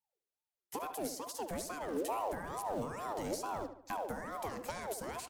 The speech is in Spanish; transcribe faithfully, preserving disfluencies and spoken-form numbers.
Up to sixty percent reduced burns per one hundred days. At burn dot com slash